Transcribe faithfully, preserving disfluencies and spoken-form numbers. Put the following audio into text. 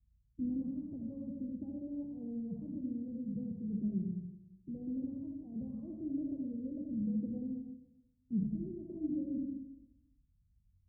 ان انا حتى اتجوز في ايطاليا او حد من ولادي يتجوز في بريطانيا، لان انا حتى ده عارف المثل اللي يقول لك الباد غني، انت كل ما تكون غني